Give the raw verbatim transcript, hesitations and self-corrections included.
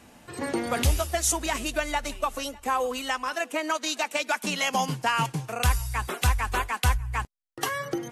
Todo el mundo está en su viajillo en la disco fincao y la madre que no diga que yo aquí le he montado. Raca, taca, taca, taca.